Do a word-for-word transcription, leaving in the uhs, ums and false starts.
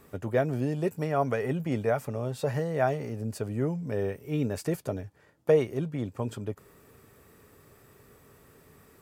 Når du gerne vil vide lidt mere om, hvad elbil det er for noget, så havde jeg et interview med en af stifterne bag elbil punktum d k.